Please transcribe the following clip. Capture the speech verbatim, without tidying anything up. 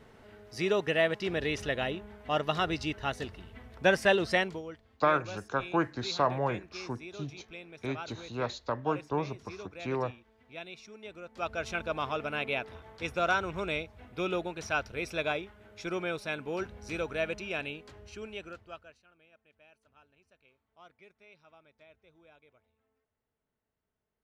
Zero gravity में race लगाई और वहां भी जीत हासिल की। दरअसल उसेन बोल्ट так же, какой ты самой шутить этих, я с тобой тоже пошутила. यानी शून्य गुरुत्वाकर्षण का माहौल बनाया गया था। इस दौरान उन्होंने दो लोगों के साथ रेस लगाई। शुरू में उसेन बोल्ट जीरो ग्रेविटी यानी शून्य गुरुत्वाकर्षण में अपने पैर संभाल नहीं सके और गिरते हवा में तैरते हुए आगे बढ़े।